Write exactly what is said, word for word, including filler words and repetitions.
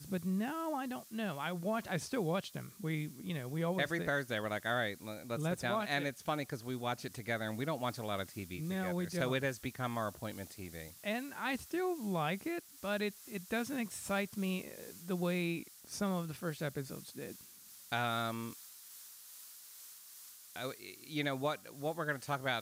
But no, I don't know. I watch. I still watch them. We, you know, we always every say, Thursday we're like, all right, let's, let's sit down. Watch and it. It's funny because we watch it together, and we don't watch a lot of T V together. No, we don't. So it has become our appointment T V. And I still like it, but it it doesn't excite me the way some of the first episodes did. Um, you know what? What we're going to talk about